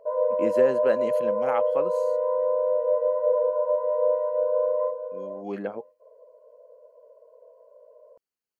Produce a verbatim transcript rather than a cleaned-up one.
إزاز بقى نقفل الملعب خالص، واللي هو